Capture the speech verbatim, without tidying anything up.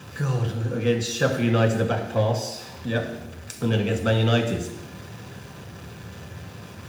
God, against Sheffield United, a back pass. Yeah. And then against Man United.